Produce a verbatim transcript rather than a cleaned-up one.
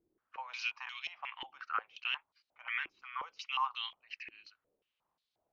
Volgens de theorie van Albert Einstein kunnen mensen nooit sneller dan het licht reizen.